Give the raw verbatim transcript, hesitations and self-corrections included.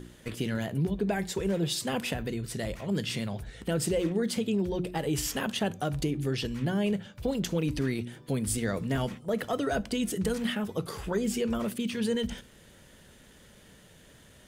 The internet, and welcome back to another Snapchat video today on the channel. Now today we're taking a look at a Snapchat update version nine point twenty-three point zero. Now, like other updates, it doesn't have a crazy amount of features in it,